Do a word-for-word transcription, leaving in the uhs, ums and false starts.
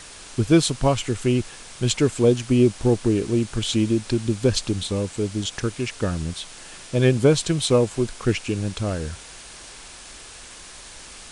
With this apostrophe, Mister Fledgeby appropriately proceeded to divest himself of his Turkish garments, and invest himself with Christian attire.